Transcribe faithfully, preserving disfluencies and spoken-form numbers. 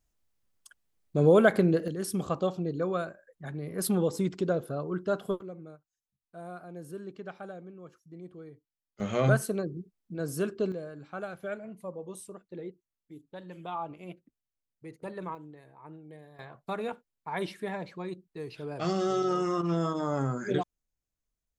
ما بقول لك ان الاسم خطفني، اللي هو يعني اسم بسيط كده، فقلت ادخل لما آه، انزل لي كده حلقه منه واشوف دنيته ايه. اها. بس نز- نزلت ال- الحلقه فعلا، فببص رحت لقيت بيتكلم بقى عن ايه. بيتكلم عن عن قريه عايش فيها شويه شباب. اه، عرفت.